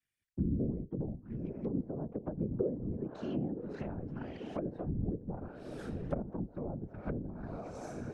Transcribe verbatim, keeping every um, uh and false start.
Muito bom. Essa também dois mil e quinhentos reais. Olha só, muito barato. Pra todos os lados.